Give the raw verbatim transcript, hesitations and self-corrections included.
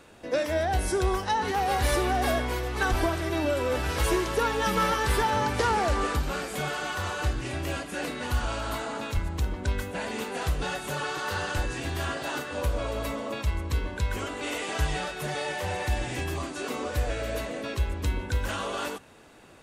Yesu, Yesu, na kwa nini wewe sitanyamaza tena? Kimya tena, nalitangaza jina lako, dunia yote ikujue.